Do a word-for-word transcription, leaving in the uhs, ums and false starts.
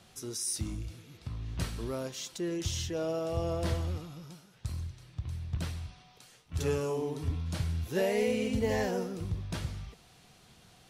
The sea rushed to shore. Don't they know